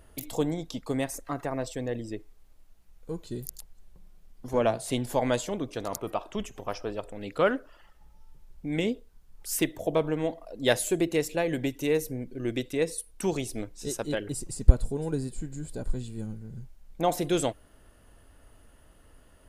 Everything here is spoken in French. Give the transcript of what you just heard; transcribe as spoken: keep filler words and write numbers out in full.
électronique et commerce internationalisé. Ok. Voilà, c'est une formation, donc il y en a un peu partout, tu pourras choisir ton école, mais c'est probablement, il y a ce B T S là et le B T S, le B T S tourisme, ça et, s'appelle. Et, et c'est pas trop long les études juste, après j'y viens. Je... Non, c'est deux ans.